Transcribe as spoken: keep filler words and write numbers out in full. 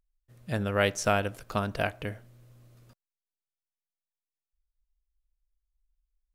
and the right side of the contactor.